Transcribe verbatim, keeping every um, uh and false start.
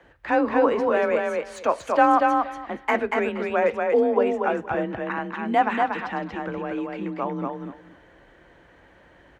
Cohort is where it's stop-start, and evergreen is where it's always open, and you never have to turn people away, you can roll them.